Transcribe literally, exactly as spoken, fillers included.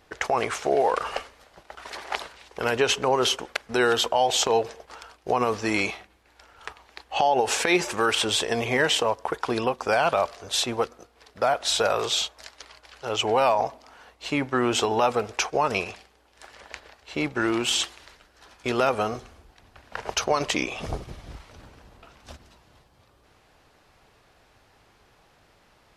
twenty-four. And I just noticed there's also one of the Hall of Faith verses in here, so I'll quickly look that up and see what that says as well. Hebrews eleven twenty. Hebrews eleven twenty.